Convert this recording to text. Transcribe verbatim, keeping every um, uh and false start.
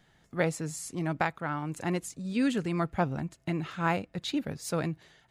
races, you know, backgrounds, and it's usually more prevalent in high achievers. So in